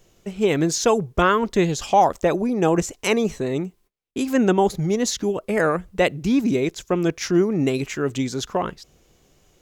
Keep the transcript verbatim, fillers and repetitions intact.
him and so bound to his heart that we notice anything, even the most minuscule error, that deviates from the true nature of Jesus Christ.